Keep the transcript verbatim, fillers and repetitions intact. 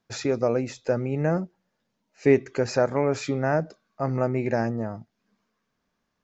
L'acció de la histamina, fet que s'ha relacionat amb la migranya.